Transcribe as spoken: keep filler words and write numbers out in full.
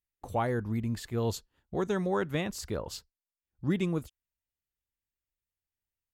acquired reading skills, or their more advanced skills. Reading with